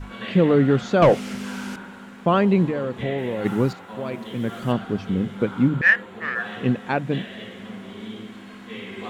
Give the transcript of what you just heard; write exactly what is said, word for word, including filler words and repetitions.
killer yourself. Finding Derek Holroyd was quite an accomplishment, but you, in Advent...